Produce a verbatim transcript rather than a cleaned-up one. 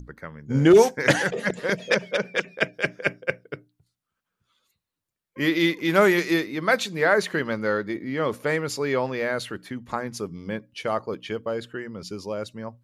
becoming that. Nope. you, you, you know, you, you mentioned the ice cream in there. You know, famously only asked for two pints of mint chocolate chip ice cream as his last meal.